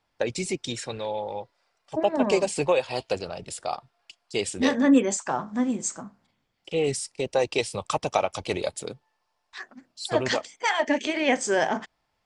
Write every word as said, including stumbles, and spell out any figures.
一時期、その、う肩掛けがん。すごい流行ったじゃないですか。ケースな、で。何ですか？何ですか？ケース、携帯ケースの肩から掛けるやつ。ショあ、ルダー。肩からかけるやつ。あ、